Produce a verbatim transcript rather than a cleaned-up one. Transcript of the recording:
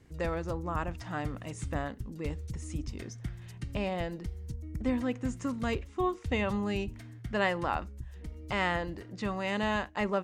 there was a lot of time I spent with the C twos, and they're like this delightful family that I love. And Joanna, I love